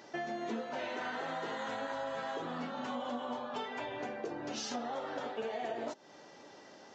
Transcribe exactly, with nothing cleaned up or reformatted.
Yo te amo, yo te quiero.